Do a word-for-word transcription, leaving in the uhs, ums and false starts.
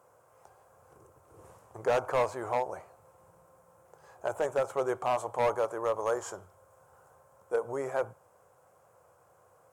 And God calls you holy. I think that's where the Apostle Paul got the revelation that we have